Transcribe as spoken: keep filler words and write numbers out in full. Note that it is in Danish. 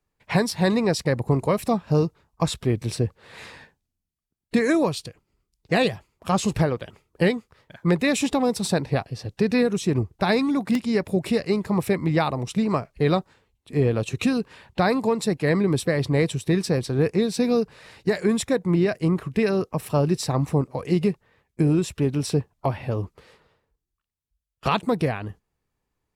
Hans handlinger skaber kun grøfter, had og splittelse. Det øverste. Ja, ja. Rasmus Paludan. Ikke? Ja. Men det, jeg synes, der var interessant her, Asad, det er det her, du siger nu. Der er ingen logik i at provokere en komma fem milliarder muslimer eller, eller Tyrkiet. Der er ingen grund til at gamble med Sveriges N A T O's deltagelse af sikkerhed. Jeg ønsker et mere inkluderet og fredeligt samfund, og ikke øget splittelse og had. Ret mig gerne.